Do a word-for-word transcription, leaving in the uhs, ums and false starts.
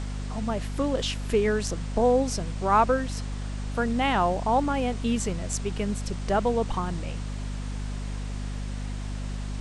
all my foolish fears of bulls and robbers, for now all my uneasiness begins to double upon me.